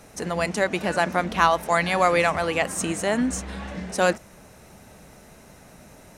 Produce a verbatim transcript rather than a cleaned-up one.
in the winter because I'm from California where we don't really get seasons. So it's